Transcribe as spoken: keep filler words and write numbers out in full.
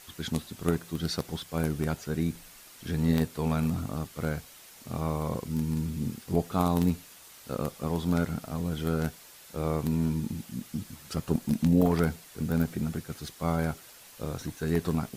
úspešnosti projektu, že sa pospájajú viacerí, že nie je to len pre lokálny rozmer, ale že sa to môže, ten benefit napríklad sa spája, síce je to na